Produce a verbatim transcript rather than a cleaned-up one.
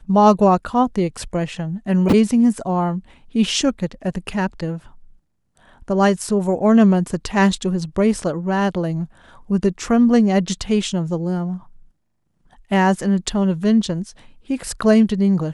Magua caught the expression, and raising his arm, he shook it at the captive. The light silver ornaments attached to his bracelet rattling with the trembling agitation of the limb. As, in a tone of vengeance, he exclaimed in English,